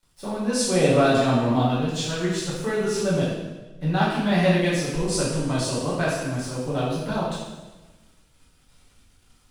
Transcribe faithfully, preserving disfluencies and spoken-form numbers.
So in this way, Rajan Romanovich, I reached the furthest limit. In knocking my head against the post, I pulled myself up, asking myself what I was about.